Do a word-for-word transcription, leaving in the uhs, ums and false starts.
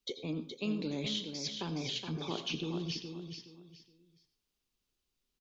in English, Spanish and Portuguese.